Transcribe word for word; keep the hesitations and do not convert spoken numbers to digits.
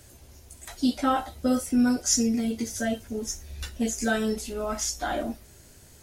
He taught both monks and lay disciples his lion's roar style.